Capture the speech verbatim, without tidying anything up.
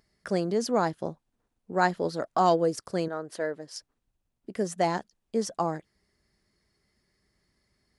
cleaned his rifle. Rifles are always clean on service, because that is art.